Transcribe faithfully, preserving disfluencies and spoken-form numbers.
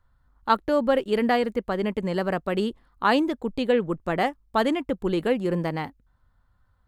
October இரண்டாயிரத்து பதினெட்டு நிலவரப்படி, ஐந்து குட்டிகள் உட்பட பதினெட்டு புலிகள் இருந்தன.